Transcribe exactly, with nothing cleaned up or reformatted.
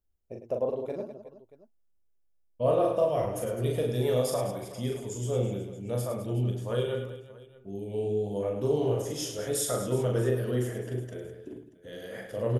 انت برضو كده؟ اه لا طبعا، في امريكا الدنيا اصعب بكتير، خصوصا ان الناس عندهم بتفايرل، وعندهم ما فيش، بحس عندهم مبادئ قوي في حته آه، احترام